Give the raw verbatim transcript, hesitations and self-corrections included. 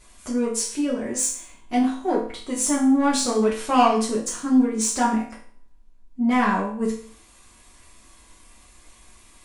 through its feelers and hoped that some morsel would fall to its hungry stomach. Now, with